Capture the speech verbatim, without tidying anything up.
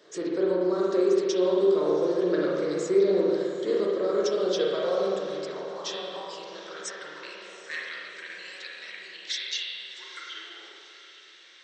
trideset prvog marta ističe odluka o privremenom financiranju, prijedlog proračuna će parlamentu biti upućen po hitnoj proceduri.